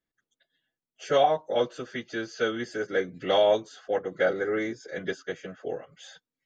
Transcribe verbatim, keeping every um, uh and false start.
Chalk also features services like blogs, photo galleries, and discussion forums.